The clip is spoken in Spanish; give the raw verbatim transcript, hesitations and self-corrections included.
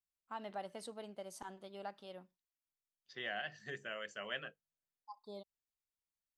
Ah, me parece súper interesante, yo la quiero. Sí, ah, está, está buena. La quiero.